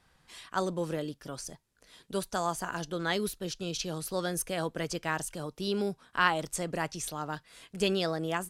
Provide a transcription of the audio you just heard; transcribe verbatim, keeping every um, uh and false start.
Alebo v rallycrosse. Dostala sa až do najúspešnejšieho slovenského pretekárskeho tímu á er cé Bratislava, kde nie len jazdí,